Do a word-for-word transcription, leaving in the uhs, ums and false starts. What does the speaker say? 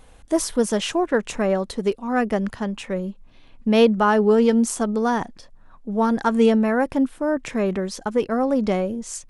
This was a shorter trail to the Oregon Country, made by William Sublette, one of the American fur traders of the early days.